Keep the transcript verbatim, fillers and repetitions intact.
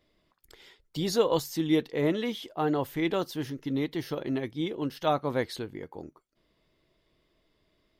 Diese oszilliert ähnlich einer Feder zwischen kinetischer Energie und starker Wechselwirkung.